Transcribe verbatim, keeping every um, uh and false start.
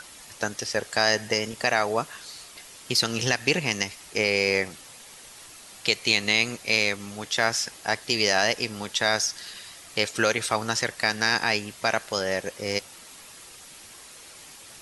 bastante cerca de, de Nicaragua, y son Islas Vírgenes, eh, que tienen eh, muchas actividades y muchas eh, flora y fauna cercana ahí para poder eh,